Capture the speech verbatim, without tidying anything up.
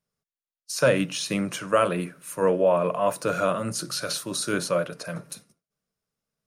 Sage seemed to rally for a while after her unsuccessful suicide attempt.